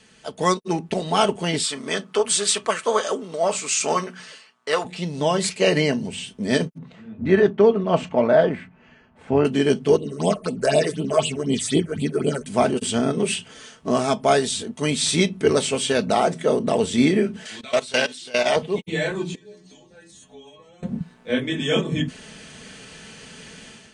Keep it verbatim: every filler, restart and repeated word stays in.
quando tomaram conhecimento, todos esses, pastor, é o nosso sonho, é o que nós queremos, né? O diretor do nosso colégio foi o diretor do nota dez do nosso município aqui durante vários anos, um rapaz conhecido pela sociedade, que é o Dalzírio, tá certo, certo? Que era o diretor da escola Emiliano Ribeiro.